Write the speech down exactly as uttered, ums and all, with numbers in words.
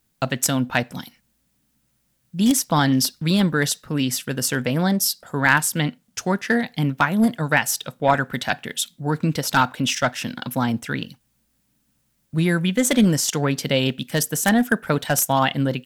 of its own pipeline. These funds reimbursed police for the surveillance, harassment, torture, and violent arrest of water protectors working to stop construction of Line three. We are revisiting this story today because the Center for Protest Law and Litigation